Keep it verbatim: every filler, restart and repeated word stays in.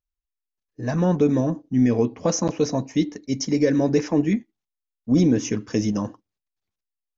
L'amendement numéro trois cent soixante-huit est-il également défendu ? Oui, monsieur le président.